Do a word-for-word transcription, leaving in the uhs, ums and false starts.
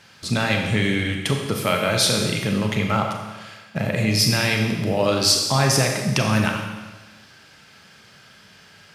His name who took the photo so that you can look him up. Uh, his name was Isaac Diner.